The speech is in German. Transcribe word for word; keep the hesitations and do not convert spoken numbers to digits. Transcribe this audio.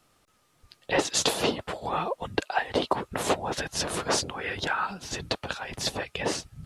Es ist Februar und all die guten Vorsätze fürs neue Jahr sind bereits vergessen.